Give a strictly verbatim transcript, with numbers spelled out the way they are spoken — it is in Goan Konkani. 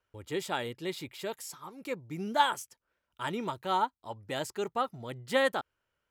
म्हज्या शाळेंतले शिक्षक सामके बिंदास्त आनी म्हाका अभ्यास करपाक मज्जा येता.